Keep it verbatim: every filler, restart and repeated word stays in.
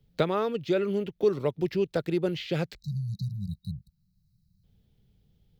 تمام جیلن ہُنٛد کُل رۄقبہٕ چھُ تقریباً شے ہتھ کلومیٹر مرکب۔